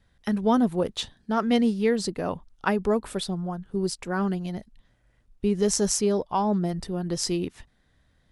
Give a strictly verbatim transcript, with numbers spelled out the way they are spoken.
and one of which, not many years ago, I broke for someone who was drowning in it. Be this a seal all men to undeceive.